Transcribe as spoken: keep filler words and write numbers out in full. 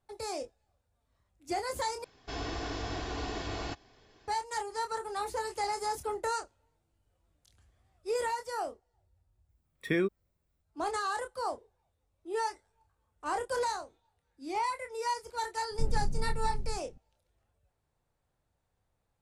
అంటే జన సైన్యం పేరున హృదయపూర్వక నమస్కారాలు తెలియజేసుకుంటూ ఈరోజు మన అరకు అరకులో ఏడు నియోజకవర్గాల నుంచి వచ్చినటువంటి